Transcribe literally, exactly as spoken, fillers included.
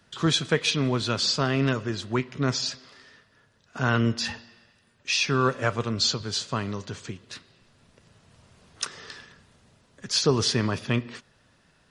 Crucifixion was a sign of his weakness and sure evidence of his final defeat. It's still the same, I think.